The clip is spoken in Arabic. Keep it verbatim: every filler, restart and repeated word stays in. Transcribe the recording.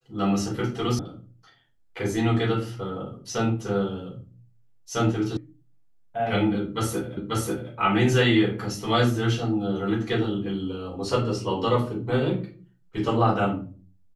لما سافرت روسيا، كازينو كده في في سانت سانت بطرسبرغ. ايوه. كان بس بس عاملين زي كاستمايزد فيرجن ريليت كده، ال- المسدس لو ضرب في دماغك بيطلع دم.